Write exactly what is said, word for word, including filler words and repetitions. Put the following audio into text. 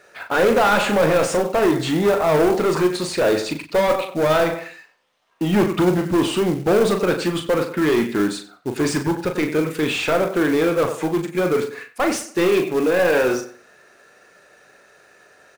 Ainda acho uma reação tardia a outras redes sociais. TikTok, Quai e YouTube possuem bons atrativos para os creators. O Facebook está tentando fechar a torneira da fuga de criadores. Faz tempo, né?